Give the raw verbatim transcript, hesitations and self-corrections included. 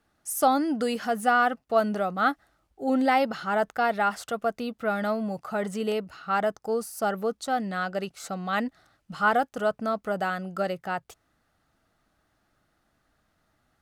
सन् दुई हजार पन्ध्रमा, उनलाई भारतका राष्ट्रपति प्रणव मुखर्जीले भारतको सर्वोच्च नागरिक सम्मान भारत रत्न प्रदान गरेका थिए।